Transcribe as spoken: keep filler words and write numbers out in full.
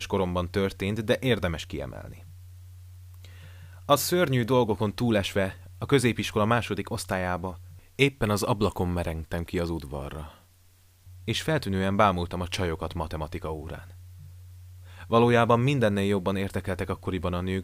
koromban történt, de érdemes kiemelni. A szörnyű dolgokon túlesve a középiskola második osztályába éppen az ablakon merengtem ki az udvarra, és feltűnően bámultam a csajokat matematika órán. Valójában mindennél jobban érdekeltek akkoriban a nők,